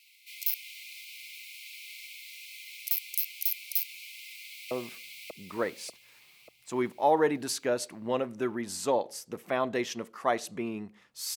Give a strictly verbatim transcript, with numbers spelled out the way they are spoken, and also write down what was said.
Of grace. So we've already discussed one of the results, the foundation of Christ being